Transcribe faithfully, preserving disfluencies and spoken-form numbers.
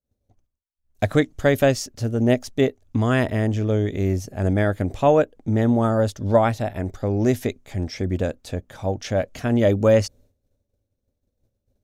A quick preface to the next bit. Maya Angelou is an American poet, memoirist, writer, and prolific contributor to culture. Kanye West